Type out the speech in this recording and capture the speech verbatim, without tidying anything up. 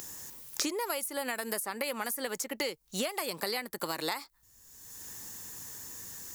சின்ன வயசுல நடந்த சண்டைய மனசுல வச்சுக்கிட்டு ஏன்டா என் கல்யாணத்துக்கு வரல?